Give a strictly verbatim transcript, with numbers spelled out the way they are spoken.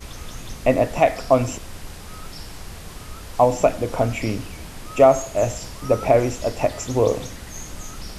an attack on outside the country, just as the Paris attacks were.